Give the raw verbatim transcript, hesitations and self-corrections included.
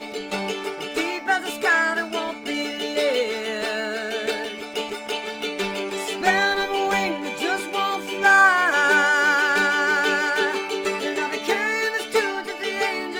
Deep as the sky that won't be lit. Span of a wing that just won't fly. And I became a student of the angel.